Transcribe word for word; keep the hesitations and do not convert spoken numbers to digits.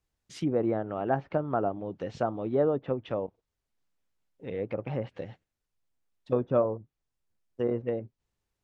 siberiano, Alaskan malamute, samoyedo, chow chow. Eh, creo que es este. Chow chow. Sí, sí.